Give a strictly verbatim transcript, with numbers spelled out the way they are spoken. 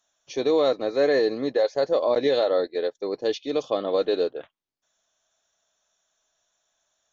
شده و از نظر علمی در سطح عالی قرار گرفته و تشکیل خانواده داده.